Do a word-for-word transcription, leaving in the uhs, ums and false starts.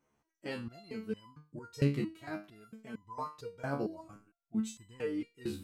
and many of them were taken captive and brought to Babylon, which today is